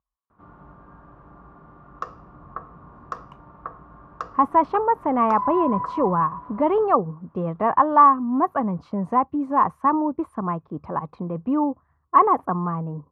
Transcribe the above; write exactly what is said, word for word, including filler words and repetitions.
Hasashen masana ya bayyana cewa garin yau da yardar Allah matsanancin zafi za a samu bisa maki talatin da biyu ana tsammani.